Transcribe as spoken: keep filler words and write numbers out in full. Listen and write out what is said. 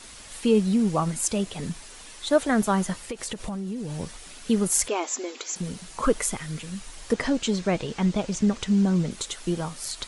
Fear you are mistaken. Chauvelin's eyes are fixed upon you all. He will scarce notice me. Quick, Sir Andrew. The coach is ready, and there is not a moment to be lost.